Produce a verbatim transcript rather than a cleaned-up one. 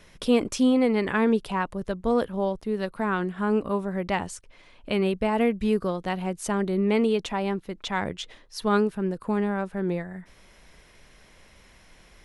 canteen and an army cap with a bullet hole through the crown hung over her desk, and a battered bugle that had sounded many a triumphant charge swung from the corner of her mirror.